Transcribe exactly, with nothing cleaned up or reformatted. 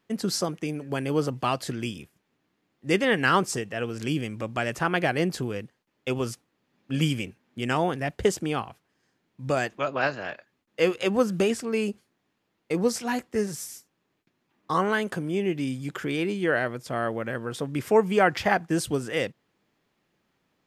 into something when it was about to leave. They didn't announce it that it was leaving, but by the time I got into it, it was leaving, you know, and that pissed me off. But what was that? It it was basically, it was like this online community. You created your avatar or whatever. So before V R Chat, this was it.